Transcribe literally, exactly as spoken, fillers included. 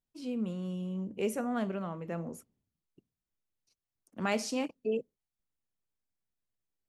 de mim. Esse eu não lembro o nome da música. Mas tinha que.